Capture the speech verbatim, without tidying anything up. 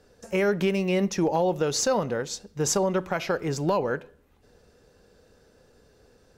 Air getting into all of those cylinders, the cylinder pressure is lowered.